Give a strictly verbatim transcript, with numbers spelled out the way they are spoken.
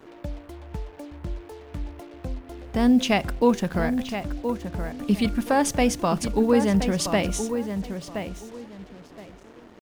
Then check autocorrect. Then check autocorrect. If you'd prefer spacebar to always enter a space, always enter a space.